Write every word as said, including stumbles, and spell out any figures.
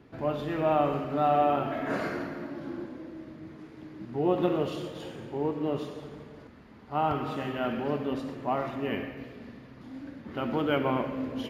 poziva na budnost, budnost pamćenja, budnost pažnje, da budemo